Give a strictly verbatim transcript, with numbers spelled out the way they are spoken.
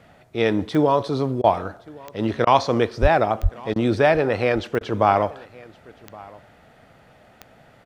in two ounces of water, and you can also mix that up and use that in a hand spritzer bottle.